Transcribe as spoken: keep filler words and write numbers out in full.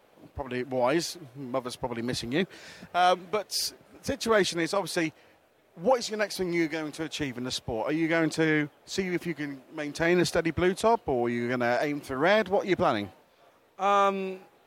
probably wise. Mother's probably missing you. Um, but the situation is, obviously, what is your next thing you're going to achieve in the sport? Are you going to see if you can maintain a steady blue top, or are you going to aim for red? What are you planning? Um,